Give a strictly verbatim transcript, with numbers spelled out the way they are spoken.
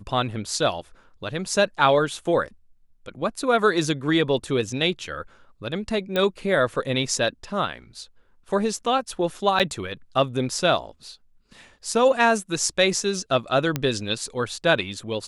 upon himself, let him set hours for it. But whatsoever is agreeable to his nature, let him take no care for any set times. For his thoughts will fly to it of themselves. So as the spaces of other business or studies will